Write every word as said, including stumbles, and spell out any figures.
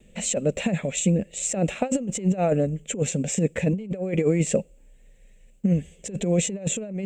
他想得太好心了，像他这么奸诈的人，做什么事肯定都会留一手。嗯，这对我现在虽然没